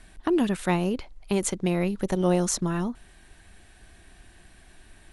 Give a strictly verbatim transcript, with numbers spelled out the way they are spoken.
"I'm not afraid," answered Mary with a loyal smile.